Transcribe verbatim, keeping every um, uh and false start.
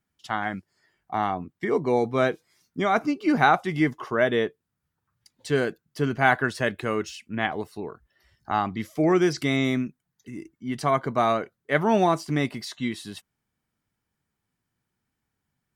time um, field goal. But, you know, I think you have to give credit to to the Packers head coach, Matt LaFleur. Um, before this game, you talk about everyone wants to make excuses